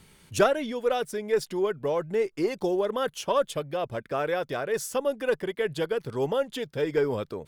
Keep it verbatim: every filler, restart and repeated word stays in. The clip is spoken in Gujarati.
જ્યારે યુવરાજ સિંહે સ્ટુઅર્ટ બ્રોડને એક ઓવરમાં છ છગ્ગા ફટકાર્યા ત્યારે સમગ્ર ક્રિકેટ જગત રોમાંચિત થઈ ગયું હતું.